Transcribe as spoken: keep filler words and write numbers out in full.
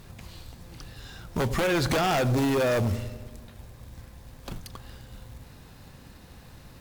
Well, praise God. The um,